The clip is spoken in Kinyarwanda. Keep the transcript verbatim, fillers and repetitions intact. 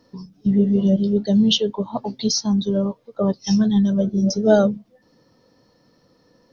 Ibi birori bigamije guha ubwisanzure abakobwa baryamana na bagenzi babo